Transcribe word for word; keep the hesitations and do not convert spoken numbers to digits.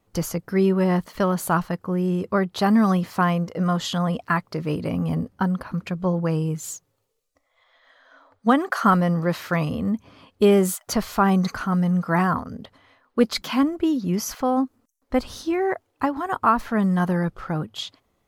disagree with philosophically or generally find emotionally activating in uncomfortable ways. One common refrain is to find common ground, which can be useful, but here I want to offer another approach